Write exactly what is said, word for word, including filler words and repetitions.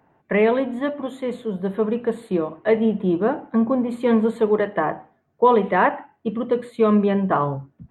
Realitza processos de fabricació additiva en condicions de seguretat, qualitat i protecció ambiental.